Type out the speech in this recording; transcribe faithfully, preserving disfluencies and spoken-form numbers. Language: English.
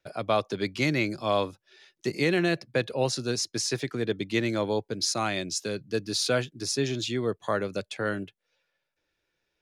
about the beginning of the internet, but also the, specifically the beginning of open science, the the deci- decisions you were part of that turned